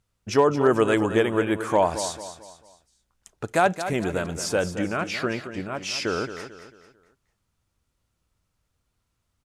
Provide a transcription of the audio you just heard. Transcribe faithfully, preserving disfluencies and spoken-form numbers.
Jordan River they were getting ready to cross. But God came to them and said, do not shrink, do not shirk.